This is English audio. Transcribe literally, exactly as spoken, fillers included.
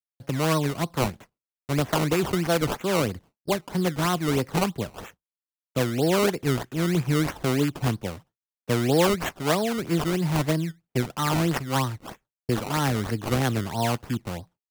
the morally upright. When the foundations are destroyed, what can the godly accomplish? The Lord is in his holy temple. The Lord's throne is in heaven. His eyes watch. His eyes examine all people.